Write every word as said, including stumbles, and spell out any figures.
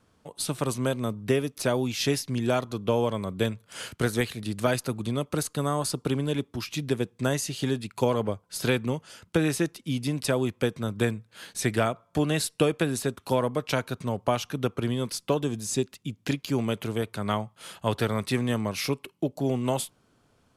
са в размер на девет цяло и шест милиарда долара на ден. През две хиляди и двадесета година през канала са преминали почти деветнадесет хиляди кораба, средно петдесет и един цяло и пет на ден. Сега поне сто и петдесет кораба чакат на опашка да преминат сто деветдесет и три километровия канал. Алтернативният маршрут около нос